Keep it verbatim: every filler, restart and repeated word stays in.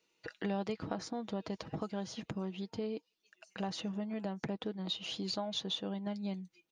Leur décroissance doit être progressive pour éviter la survenue d'un plateau d'insuffisance sur une alien.